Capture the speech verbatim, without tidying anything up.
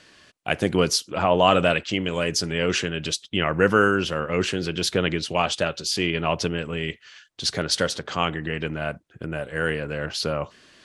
I think what's how a lot of that accumulates in the ocean, and just, you know, our rivers, our oceans, it just kind of gets washed out to sea and ultimately just kind of starts to congregate in that, in that area there. So